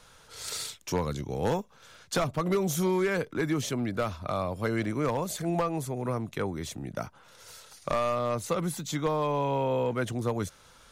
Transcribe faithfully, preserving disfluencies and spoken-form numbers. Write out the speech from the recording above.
좋아가지고. 자, 박명수의 라디오쇼입니다. 아, 화요일이고요. 생방송으로 함께하고 계십니다. 아, 서비스 직업에 종사하고 있습니다.